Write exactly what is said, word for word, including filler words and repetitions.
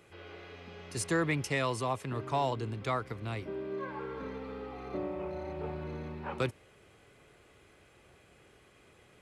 Disturbing tales often recalled in the dark of night. But